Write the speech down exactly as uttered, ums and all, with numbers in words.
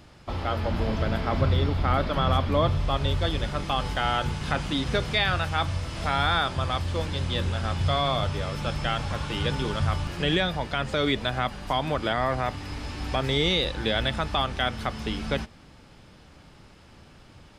การประมูลไปนะครับวันนี้ลูกค้าจะมารับรถตอนนี้ก็อยู่ในขั้นตอนการขัดสีเคลือบแก้วนะครับลูกค้ามารับช่วงเย็นๆนะครับก็เดี๋ยวจัดการขัดสีกันอยู่นะครับในเรื่องของการเซอร์วิสนะครับพร้อมหมดแล้วครับตอนนี้เหลือในขั้นตอนการขับสีก็